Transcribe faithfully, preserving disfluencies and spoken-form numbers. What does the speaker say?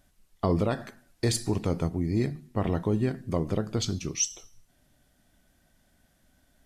El drac és portat avui dia per la Colla del Drac de Sant Just.